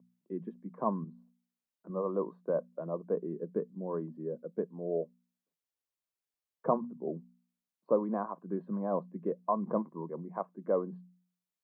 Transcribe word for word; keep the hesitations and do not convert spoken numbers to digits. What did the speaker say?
it just becomes another little step, another bit, a bit more easier, a bit more comfortable. So we now have to do something else to get uncomfortable again. We have to go and